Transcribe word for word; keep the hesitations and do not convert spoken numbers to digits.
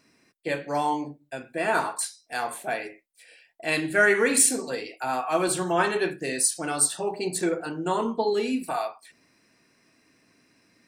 get wrong about our faith. And very recently, uh, I was reminded of this when I was talking to a non-believer